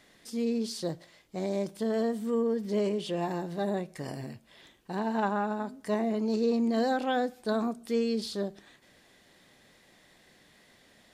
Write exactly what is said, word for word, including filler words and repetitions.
six. Êtes-vous déjà vainqueur? Ah, qu'un hymne retentisse